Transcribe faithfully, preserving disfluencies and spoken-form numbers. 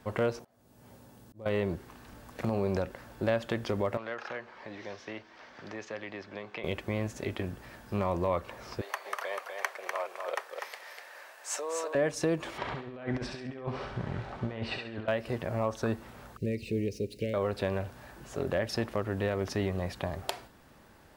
motors by moving the left stick to the bottom left side. As you can see, this L E D is blinking. It means it is now locked. So you can, can, cannot not. So, so that's it. If you like this video, make sure you like it, and also make sure you subscribe to our channel. So that's it for today. I will see you next time.